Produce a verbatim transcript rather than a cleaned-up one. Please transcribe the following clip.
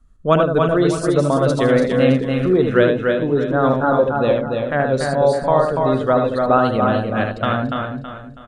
One of the priests of the monastery, named Huidred, who is now abbot there, had a small part of these relics by him at that time.